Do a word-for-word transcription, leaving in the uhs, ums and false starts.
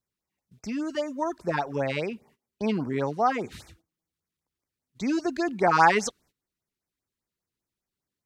Do they work that way in real life? Do the good guys